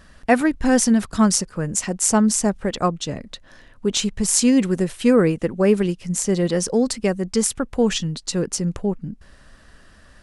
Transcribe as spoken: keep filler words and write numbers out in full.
Every person of consequence had some separate object, which he pursued with a fury that Waverley considered as altogether disproportioned to its importance.